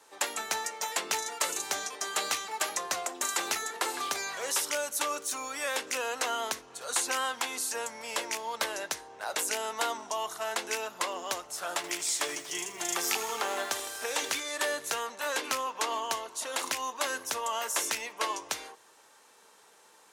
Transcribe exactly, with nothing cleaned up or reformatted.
عشق تو توی دلم جاش همیشه میمونه، نبض من با خنده هات همیشگی میزونه. پیگیرتم دل رو با چه خوبه تو هستی با